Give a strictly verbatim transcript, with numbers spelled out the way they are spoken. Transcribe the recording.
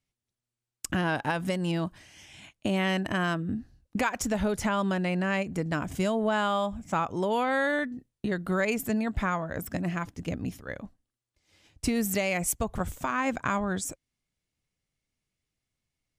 uh, a venue, and um, got to the hotel Monday night, did not feel well, thought, Lord, your grace and your power is going to have to get me through. Tuesday, I spoke for five hours